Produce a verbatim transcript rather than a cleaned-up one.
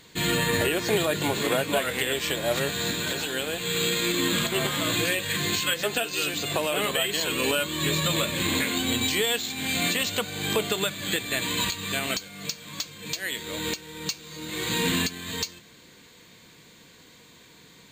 Are you listening to like the most redneck gay shit ever? Is it really? Sometimes it's just to pull out the base of the lip, just the lip. And just, just to put the lip down a bit. There you go.